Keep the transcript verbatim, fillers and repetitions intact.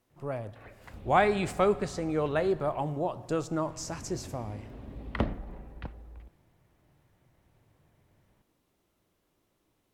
bread? Why are you focusing your labor on what does not satisfy?